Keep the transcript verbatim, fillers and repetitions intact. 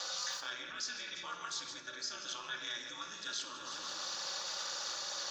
university department ship இந்த result சொன்னேன் இல்லையா, இது வந்து ஜஸ்ட் ஒரு